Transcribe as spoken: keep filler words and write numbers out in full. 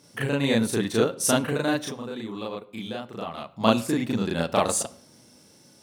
ഘടനയനുസരിച്ച് സംഘടനാ ചുമതലയുള്ളവർ ഇല്ലാത്തതാണ് മത്സരിക്കുന്നതിന് തടസ്സം.